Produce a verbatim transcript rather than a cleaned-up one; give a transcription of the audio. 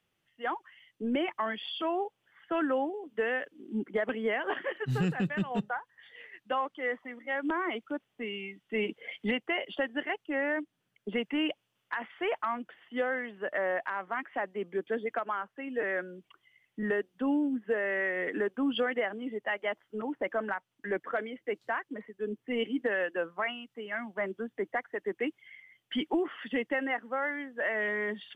mais un show solo de Gabriel. ça, ça fait longtemps. Donc, euh, c'est vraiment, écoute, c'est, c'est, j'étais, je te dirais que j'étais assez anxieuse euh, avant que ça débute. Là, j'ai commencé le, le douze, euh, le douze juin dernier, j'étais à Gatineau. C'était comme la, le premier spectacle, mais c'est d'une série de, de vingt et un ou vingt-deux spectacles cet été. Puis ouf, j'étais nerveuse. Euh,